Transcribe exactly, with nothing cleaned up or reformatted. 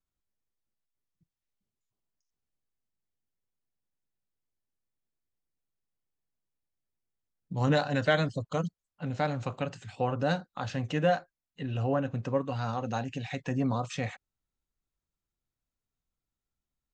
ما هو انا انا فعلا فكرت انا فعلا فكرت في الحوار ده عشان كده. اللي هو انا كنت برضه هعرض عليك الحته دي، ما اعرفش.